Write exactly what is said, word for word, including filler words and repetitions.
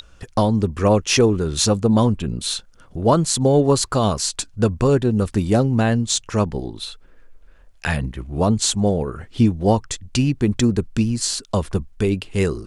On the broad shoulders of the mountains once more was cast the burden of the young man's troubles, and once more he walked deep into the peace of the big hill.